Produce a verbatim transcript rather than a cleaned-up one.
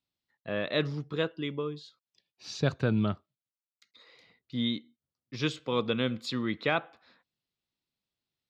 Euh, êtes-vous prêtes, les boys? Certainement. Puis, juste pour donner un petit recap,